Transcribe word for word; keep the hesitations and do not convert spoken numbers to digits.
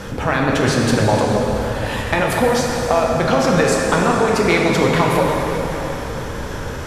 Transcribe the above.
parameters into the model. And of course, uh, because of this, I'm not going to be able to account for